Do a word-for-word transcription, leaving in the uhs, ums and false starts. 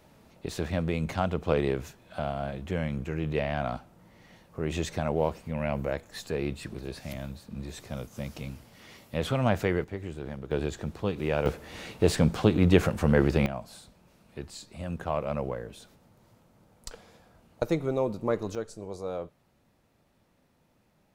It's of him being contemplative uh, during Dirty Diana, where he's just kind of walking around backstage with his hands and just kind of thinking. And it's one of my favorite pictures of him because it's completely out of, it's completely different from everything else. It's him caught unawares. I think we know that Michael Jackson was a